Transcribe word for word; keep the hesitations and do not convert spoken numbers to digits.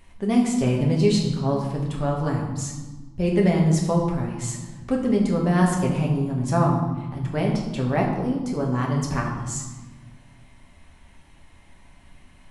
The next day the magician called for the twelve lamps, paid the man his full price, put them into a basket hanging on his arm, and went directly to Aladdin's palace.